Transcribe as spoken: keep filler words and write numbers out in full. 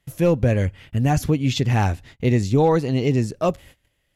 Feel better, and that's what you should have. It is yours, and it is up